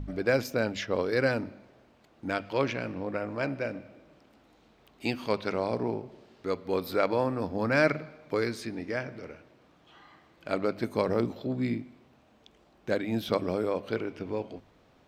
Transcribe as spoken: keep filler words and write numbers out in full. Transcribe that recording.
به دستن، شاعرن، نقاشن، هنرمندن. این خاطره ها رو با زبان و هنر بایستی نگه دارن. البته کارهای خوبی در این سالهای آخر اتفاق